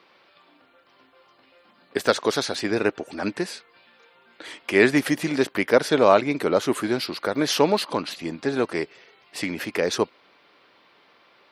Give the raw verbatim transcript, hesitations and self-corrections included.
Estas cosas así de repugnantes, que es difícil de explicárselo a alguien que lo ha sufrido en sus carnes, ¿somos conscientes de lo que significa eso